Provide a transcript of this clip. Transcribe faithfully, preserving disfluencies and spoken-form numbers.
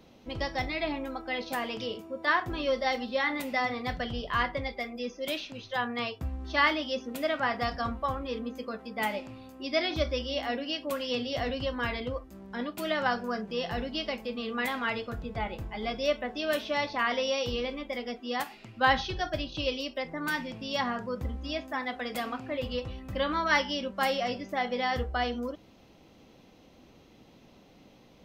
Mega Kannada ಹೆಣ್ಣು ಮಕ್ಕಳ ಶಾಲೆಗೆ ಹುತಾತ್ಮ ಯೋಧ ವಿಜಯಾನಂದ ನೆನಪಲ್ಲಿ ಆತನ ತಂದೆ ಸುರೇಶ್ ವಿಶ್ರಾಮ್ ನಾಯ್ಕ್ ಶಾಲೆಗೆ ಸುಂದರವಾದ ಕಾಂಪೌಂಡ್ ನಿರ್ಮಿಸಿಕೊಟ್ಟಿದ್ದಾರೆ. ಇದರ ಜೊತೆಗೆ ಅಡುಗೆ ಕೋಣೆಯಲ್ಲಿ ಅಡುಗೆ ಮಾಡಲು ಅನುಕೂಲವಾಗುವಂತೆ ಅಡುಗೆ ಕಟ್ಟೆ ನಿರ್ಮಾಣ ಮಾಡಿಕೊಟ್ಟಿದ್ದಾರೆ. ಅಲ್ಲದೆ ಪ್ರತಿ ವರ್ಷ ಶಾಲೆಯ ಏಳನೇ ತರಗತಿಯ ವಾರ್ಷಿಕ ಪರೀಕ್ಷೆಯಲ್ಲಿ ಪ್ರಥಮ, ದ್ವಿತೀಯ ಹಾಗೂ ತೃತೀಯ ಸ್ಥಾನ ಪಡೆದ ಮಕ್ಕಳಿಗೆ ಕ್ರಮವಾಗಿ ರೂಪಾಯಿ ಐದು ಸಾವಿರ, ರೂಪಾಯಿ ಮೂರು